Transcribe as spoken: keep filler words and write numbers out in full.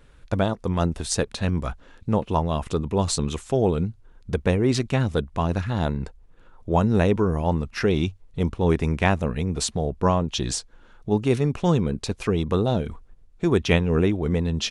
About the month of September, not long after the blossoms are fallen, the berries are gathered by the hand. One labourer on the tree, employed in gathering the small branches, will give employment to three below, who are generally women and